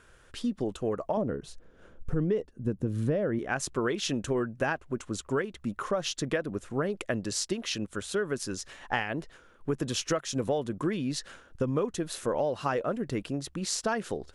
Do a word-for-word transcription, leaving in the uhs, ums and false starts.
people toward honors. Permit that the very aspiration toward that which was great be crushed together with rank and distinction for services, and, with the destruction of all degrees, the motives for all high undertakings be stifled.